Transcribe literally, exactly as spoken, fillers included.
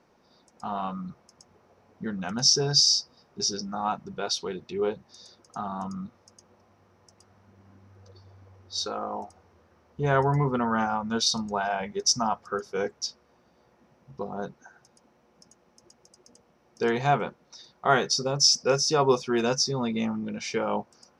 um, your nemesis, this is not the best way to do it. Um, so yeah, we're moving around. There's some lag. It's not perfect, but there you have it. Alright, so that's that's Diablo three. That's the only game I'm going to show.